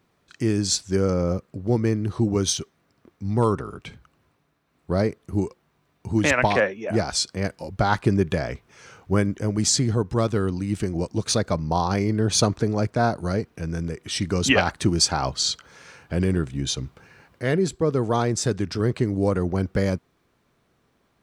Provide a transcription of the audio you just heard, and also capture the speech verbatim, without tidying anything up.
is the woman who was murdered, right? Who, who's Anna bo- Kay, yeah. Yes, and, back in the day. When and we see her brother leaving what looks like a mine or something like that, right? And then they, she goes yeah. back to his house and interviews him. Annie's brother Ryan said the drinking water went bad.